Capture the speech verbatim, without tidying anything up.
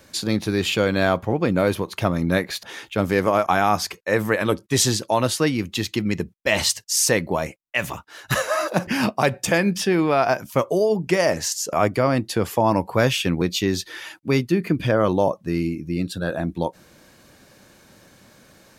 listening to this show now probably knows what's coming next. Genevieve, I, I ask every, and look, this is honestly, you've just given me the best segue ever. I tend to, uh, for all guests, I go into a final question, which is we do compare a lot the, the internet and block.